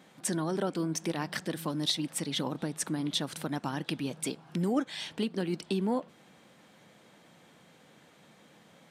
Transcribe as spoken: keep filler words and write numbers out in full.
Nationalrat und Direktor von der Schweizerischen Arbeitsgemeinschaft von einem Berggebiet. Nur bleibt noch Leute immer